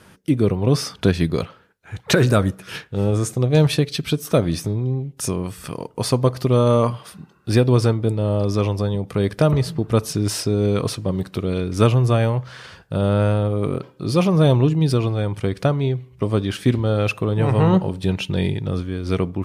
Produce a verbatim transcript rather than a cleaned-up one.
Igor Mróz. Cześć Igor. Cześć Dawid. Zastanawiałem się, jak cię przedstawić. Co, osoba, która zjadła zęby na zarządzaniu projektami, współpracy z osobami, które zarządzają, zarządzają ludźmi, zarządzają projektami, prowadzisz firmę szkoleniową mhm. o wdzięcznej nazwie Zero